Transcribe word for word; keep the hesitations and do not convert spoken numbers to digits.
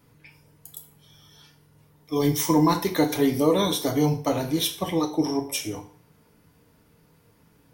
La informàtica traïdora esdevé un paradís per la corrupció.